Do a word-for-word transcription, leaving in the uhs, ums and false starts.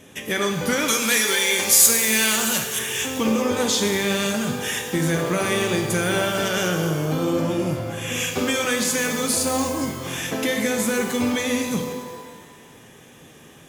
E non te me insegna quando nascea di sempre então. Meu nascer do sol quer casar comigo.